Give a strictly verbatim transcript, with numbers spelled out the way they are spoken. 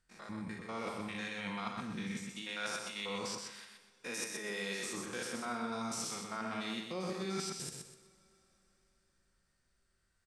de toda la familia de mi mamá, de mis tías, tíos, este, sus tres hermanas, su hermano y todos ellos.